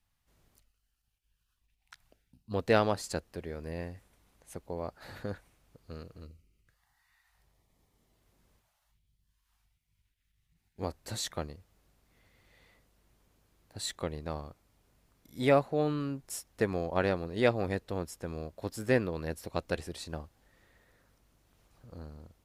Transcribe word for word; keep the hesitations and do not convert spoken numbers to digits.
持て余しちゃってるよね。そこは。うんうん。まあ確かに。確かにな。イヤホンつっても、あれやもんね。イヤホン、ヘッドホンつっても骨伝導のやつとかあったりするしな。うん。